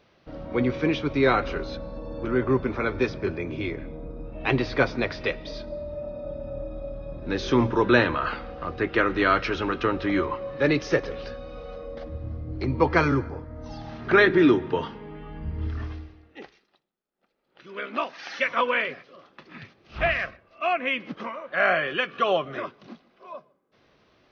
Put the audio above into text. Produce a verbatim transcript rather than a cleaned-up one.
When you finish with the archers, we'll regroup in front of this building here and discuss next steps. Nessun problema. I'll take care of the archers and return to you. Then it's settled. In bocca al lupo. Crepi lupo. You will not get away! There! On him! Hey, let go of me!